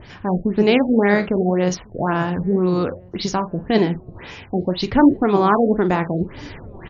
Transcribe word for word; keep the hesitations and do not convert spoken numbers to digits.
Uh, she's a Native American artist uh, who, she's also Finnish, and so she comes from a lot of different backgrounds.